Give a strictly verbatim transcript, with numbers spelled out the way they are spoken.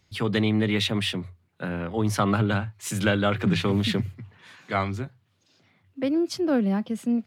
ki o deneyimleri yaşamışım. Ee, o insanlarla, sizlerle arkadaş olmuşum. Gamze? Benim için de öyle ya, kesinlikle.